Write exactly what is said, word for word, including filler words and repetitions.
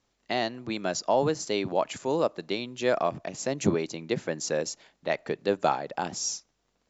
And we must always stay watchful of the danger of accentuating differences that could divide us.